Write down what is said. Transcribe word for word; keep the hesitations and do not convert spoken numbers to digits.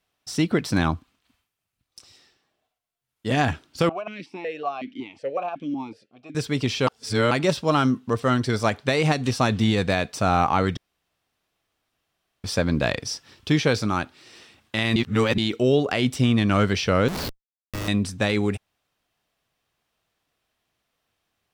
secrets now. Yeah. So when I say like, yeah, so what happened was we did this week's show. So I guess what I'm referring to is like they had this idea that uh, I would do seven days, two shows a night, and it would be all eighteen and over shows, and they would